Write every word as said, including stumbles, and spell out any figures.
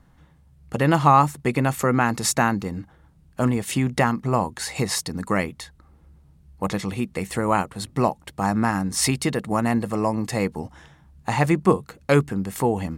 But in a hearth big enough for a man to stand in, only a few damp logs hissed in the grate. What little heat they threw out was blocked by a man seated at one end of a long table, a heavy book open before him,